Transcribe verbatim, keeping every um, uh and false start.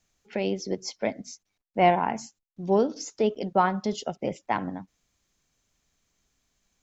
preys with sprints, whereas wolves take advantage of their stamina.